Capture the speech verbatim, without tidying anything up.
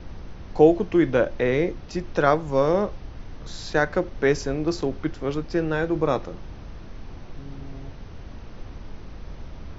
колкото и да е, ти трябва всяка песен да се опитваш да ти е най-добрата.